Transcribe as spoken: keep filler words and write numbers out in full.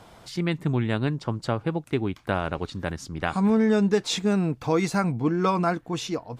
시멘트 물량은 점차 회복되고 있다라고 진단했습니다. 화물연대 측은 더 이상 물러날 곳이 없,